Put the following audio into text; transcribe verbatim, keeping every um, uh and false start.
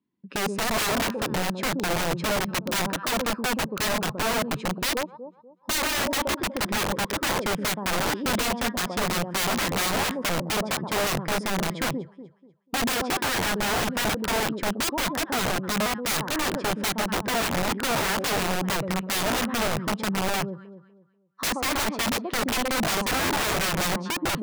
Khi xã hội đã phụ nữ chủ của người chơi hoặc là các công ty khu vực Đông và Tây của Trung Quốc, Huawei sẽ có thể thực hiện các khoản trừng phạt mới khi đang trong quá trình đàm phán và đó là một phần quan trọng trong việc kinh doanh máy chủ. Điều đó chắc là đàm phán ở Trung Quốc và các hội đồng tham gia các lệnh trừng phạt và thương mại Mỹ cơ Á vào ngày bảy tháng tám năm hai nghìn không trăm hai mươi. Họ sẽ hạn chế bất kỳ thay đổi nào trong các hội đồng chip